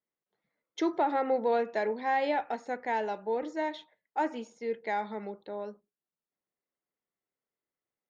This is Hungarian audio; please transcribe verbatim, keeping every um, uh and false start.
Csupa hamu volt a ruhája, a szakálla borzas, az is szürke a hamutól.